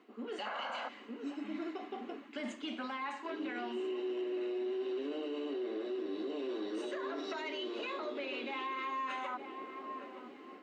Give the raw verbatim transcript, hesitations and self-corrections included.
Who's that? Let's get the last one, girls. Somebody help me now.